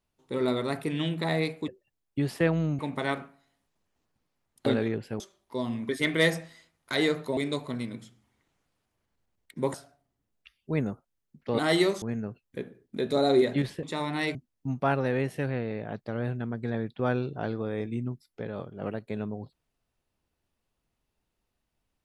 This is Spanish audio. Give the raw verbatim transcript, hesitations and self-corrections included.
pero la verdad es que nunca he escuchado Yo usé un... comparar toda la vida usé un- con, siempre es iOS con Windows con Linux. Vos, Windows. Todo iOS Windows. de, de toda la vida. Yo No usé escuchaba a nadie. un par de veces eh, a través de una máquina virtual algo de Linux, pero la verdad que no me gusta.